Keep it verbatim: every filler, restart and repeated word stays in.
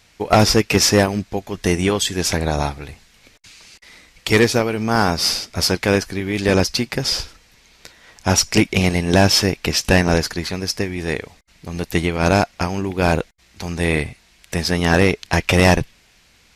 hace que sea un poco tedioso y desagradable. ¿Quieres saber más acerca de escribirle a las chicas? Haz clic en el enlace que está en la descripción de este video, donde te llevará a un lugar donde te enseñaré a crear